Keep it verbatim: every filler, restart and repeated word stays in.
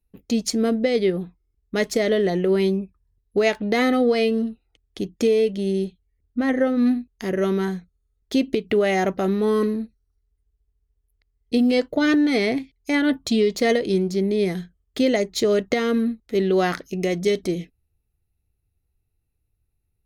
tic mabeco macalo lalweny wek dano weng kitegi marom aroma ki pi twero pa mon inge kwanne en otiyo calo injinia ki laco tam pi lwak i gajeti.